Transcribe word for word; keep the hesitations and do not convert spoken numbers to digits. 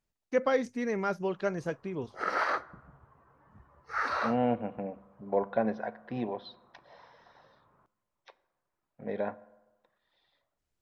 ¿Qué país tiene más volcanes activos? Ujujú, volcanes activos. Mira,